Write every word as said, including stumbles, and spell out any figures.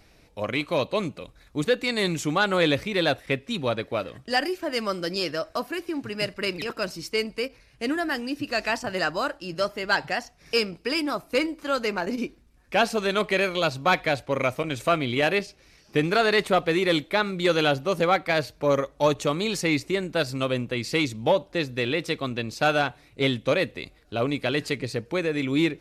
O rico o tonto. Usted tiene en su mano elegir el adjetivo adecuado. La rifa de Mondoñedo ofrece un primer premio consistente en una magnífica casa de labor y doce vacas en pleno centro de Madrid. Caso de no querer las vacas por razones familiares, tendrá derecho a pedir el cambio de las doce vacas por ocho mil seiscientos noventa y seis botes de leche condensada El Torete, la única leche que se puede diluir